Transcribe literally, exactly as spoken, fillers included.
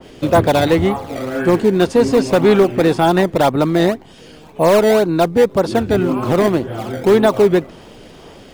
चिंता करा लेगी, क्योंकि नशे से सभी लोग परेशान हैं, प्रॉब्लम में हैं और नब्बे परसेंट घरों में कोई ना कोई व्यक्ति